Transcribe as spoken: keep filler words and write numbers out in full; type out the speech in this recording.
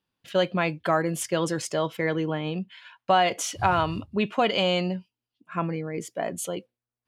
I feel like my garden skills are still fairly lame, but um, we put in how many raised beds? Like